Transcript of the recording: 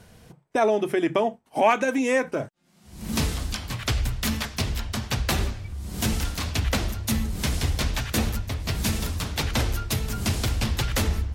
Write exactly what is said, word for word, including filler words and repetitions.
Telão do Felipão, roda a vinheta!